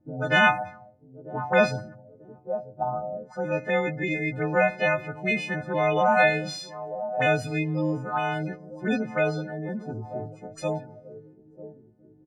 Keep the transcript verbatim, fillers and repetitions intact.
There would be a direct application to our lives as we move on through the present and into the future. So